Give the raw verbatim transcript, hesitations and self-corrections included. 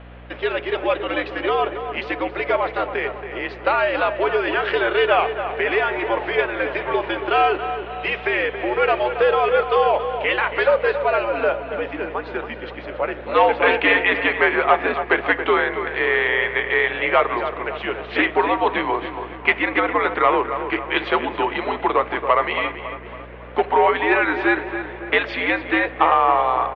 izquierda quiere jugar con el exterior y se complica bastante. Está el apoyo de Ángel Herrera. Pelean y porfían en el círculo central. Dice Munera Montero, Alberto, que la pelota es para el... Iba a decir el Manchester City, es que se parece. No, es que, es que haces perfecto en, en, en ligarlo. Las conexiones. Sí, por dos motivos que tienen que ver con el entrenador. Que el segundo, y muy importante para mí, con probabilidades de ser el siguiente a...